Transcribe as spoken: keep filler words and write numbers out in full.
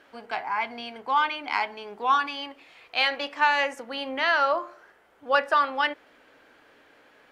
We've got adenine and guanine, adenine, guanine, and because we know what's on one